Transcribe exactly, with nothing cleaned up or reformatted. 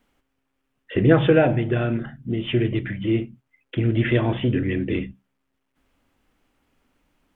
C'est bien cela, Mesdames, Messieurs les députés, qui nous différencie de l'U M P.